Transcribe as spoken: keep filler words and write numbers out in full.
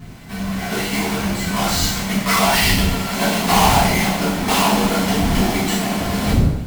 The humans must be crushed, and I have the power to do it.